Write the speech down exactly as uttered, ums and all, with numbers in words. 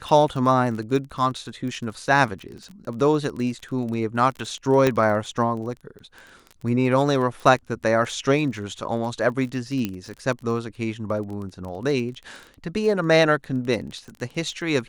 call to mind the good constitution of savages, of those at least whom we have not destroyed by our strong liquors. We need only reflect that they are strangers to almost every disease, except those occasioned by wounds and old age, to be in a manner convinced that the history of